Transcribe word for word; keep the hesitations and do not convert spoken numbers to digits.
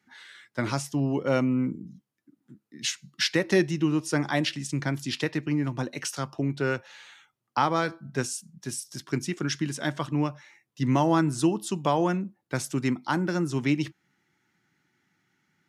Dann hast du ähm, Städte, die du sozusagen einschließen kannst. Die Städte bringen dir nochmal extra Punkte. Aber das, das, das Prinzip von dem Spiel ist einfach nur, die Mauern so zu bauen, dass du dem anderen so wenig